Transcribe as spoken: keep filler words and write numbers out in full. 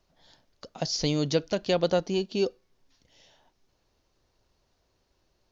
संयोजकता क्या बताती है कि